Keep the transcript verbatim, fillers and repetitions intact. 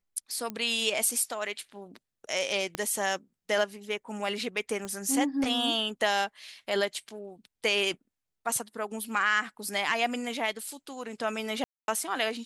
sobre essa história, tipo, é, é, dessa dela viver como L G B T nos anos Uhum. setenta, ela, tipo, ter passado por alguns marcos, né? Aí a menina já é do futuro, então a menina já fala assim, olha, a gente